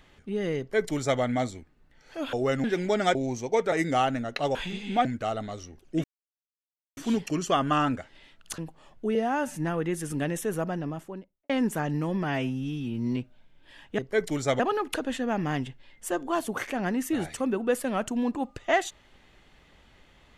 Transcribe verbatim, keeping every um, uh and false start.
Yebo. Egculisa abantu Mazulu. Wena nje ngibona ngathi uzo kodwa ingane ngaxakwa umdala Mazulu. Ufuna ukugculiswa amanga. Uyazi nawe lezi zingane sezaba namafoni enza noma yini. Egculisa abantu. Yabona ubuchwepheshe bamanje sebukwazi ukuhlanganisa izithombe kube sengathi umuntu uphesha